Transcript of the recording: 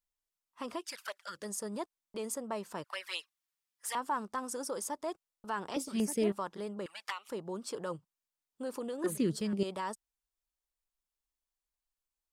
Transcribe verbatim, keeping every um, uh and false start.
Hành khách chật vật ở Tân Sơn Nhất đến sân bay phải quay về. Giá vàng tăng dữ dội sát Tết, vàng ét gi xê vọt lên bảy mươi tám phẩy bốn triệu đồng. Người phụ nữ ngất xỉu trên ghế đá